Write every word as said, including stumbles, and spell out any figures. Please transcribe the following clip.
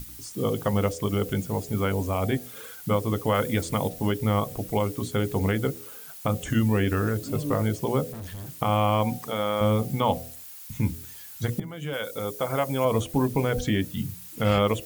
kamera sleduje prince vlastně za jeho zády. Byla to taková jasná odpověď na popularitu série Tomb Raider. A Tomb Raider, jak se správně slovuje. A no, hm. řekněme, že ta hra měla rozporuplné přijetí.